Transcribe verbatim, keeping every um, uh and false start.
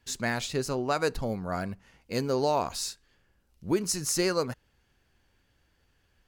smashed his eleventh home run in the loss. Winston-Salem